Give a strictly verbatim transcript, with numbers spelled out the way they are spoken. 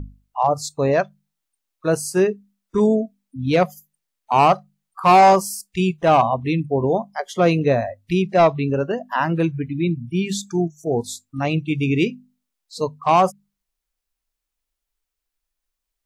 r square plus two f r cos theta அப்படின்னு போடுவோம். ஆக்சுவலா இங்க theta அப்படிங்கிறது angle between these two force ninety degree. So cos